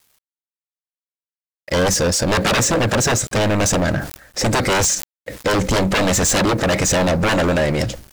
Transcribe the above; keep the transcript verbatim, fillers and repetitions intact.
Eso, eso. Me parece, me parece bastante bien una semana. Siento que es el tiempo necesario para que sea una buena luna de miel.